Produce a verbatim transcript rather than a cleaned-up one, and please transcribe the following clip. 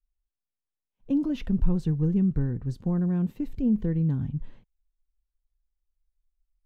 English composer William Byrd was born around fifteen thirty-nine